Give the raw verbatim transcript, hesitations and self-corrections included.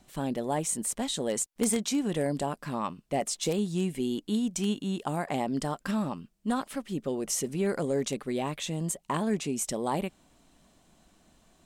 find a licensed specialist, visit Juvederm dot com. That's J U V E D E R M dot com. Not for people with severe allergic reactions, allergies to light